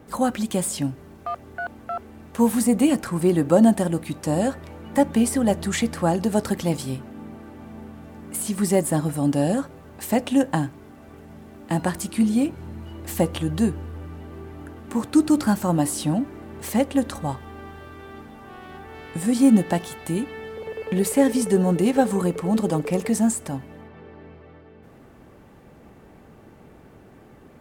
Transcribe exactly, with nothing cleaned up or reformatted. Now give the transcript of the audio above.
Micro-application. Pour vous aider à trouver le bon interlocuteur, tapez sur la touche étoile de votre clavier. Si vous êtes un revendeur, faites le un. Un particulier, faites le deux. Pour toute autre information, faites le trois. Veuillez ne pas quitter. Le service demandé va vous répondre dans quelques instants.